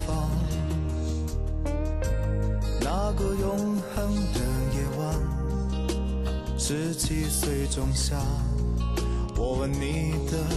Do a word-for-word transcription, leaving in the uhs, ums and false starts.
方，那个永恒的夜晚，十七岁仲夏，我吻你的